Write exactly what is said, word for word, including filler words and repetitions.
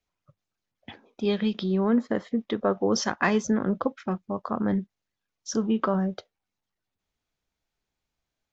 Die Region verfügt über große Eisen- und Kupfervorkommen sowie Gold.